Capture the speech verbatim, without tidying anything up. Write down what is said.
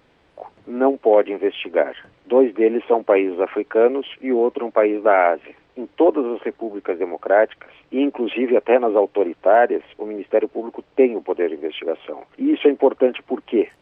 não pode investigar. Dois deles são países africanos e o outro um país da Ásia. Em todas as repúblicas democráticas, e inclusive até nas autoritárias, o Ministério Público tem o poder de investigação. E isso é importante por quê?